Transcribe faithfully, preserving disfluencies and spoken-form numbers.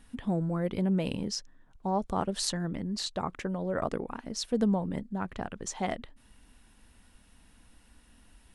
homeward in a maze, all thought of sermons, doctrinal or otherwise, for the moment knocked out of his head.